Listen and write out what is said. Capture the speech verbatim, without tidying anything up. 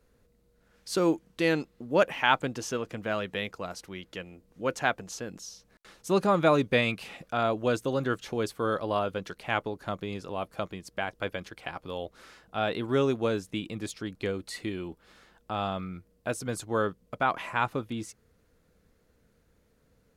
So, Dan, what happened to Silicon Valley Bank last week, and what's happened since? Silicon Valley Bank uh, was the lender of choice for a lot of venture capital companies, a lot of companies backed by venture capital. Uh, it really was the industry go-to. Um, estimates were about half of V C